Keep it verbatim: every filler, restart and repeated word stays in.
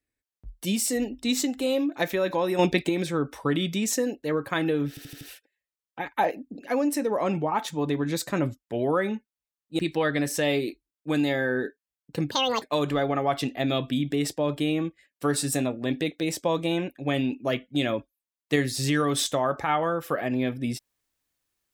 decent, decent game. I feel like all the Olympic Games were pretty decent. They were kind of, I, I, I wouldn't say they were unwatchable. They were just kind of boring. People are going to say when they're comparing, like, oh, do I want to watch an M L B baseball game versus an Olympic baseball game when, like, you know, there's zero star power for any of these